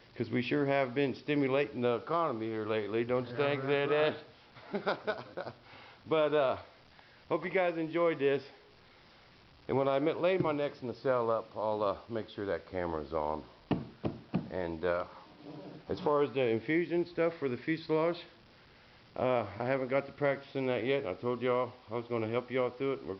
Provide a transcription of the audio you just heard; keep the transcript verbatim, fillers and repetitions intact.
Because we sure have been stimulating the economy here lately, don't you yeah, think, Zed? Right. But uh, hope you guys enjoyed this. And when I lay my next nacelle up, I'll uh, make sure that camera's on. And uh, as far as the infusion stuff for the fuselage, uh, I haven't got to practicing that yet. I told y'all I was going to help y'all through it. We're